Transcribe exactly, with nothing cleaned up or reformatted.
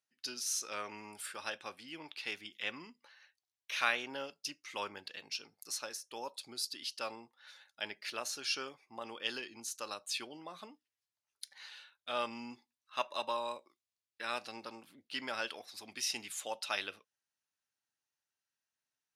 Gibt es, ähm, für Hyper-V und K V M keine Deployment Engine. Das heißt, dort müsste ich dann eine klassische manuelle Installation machen. Ähm, habe aber ja, dann dann gehen mir halt auch so ein bisschen die Vorteile